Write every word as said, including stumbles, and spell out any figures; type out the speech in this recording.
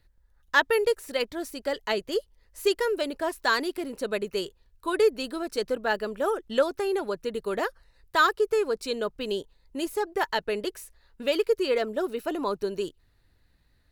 Appendix retrocaecal అయితే, సికమ్ వెనుక స్థానీకరించబడితే, కుడి దిగువ చతుర్భాగంలో లోతైన ఒత్తిడి కూడా, తాకితే వచ్చే నొప్పిని నిశ్శబ్ద అపెండిక్స్ వెలికితీయడంలో విఫలమవుతుంది.